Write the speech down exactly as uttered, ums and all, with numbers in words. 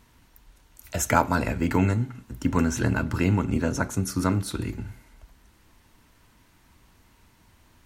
Es gab mal Erwägungen, die Bundesländer Bremen und Niedersachsen zusammenzulegen.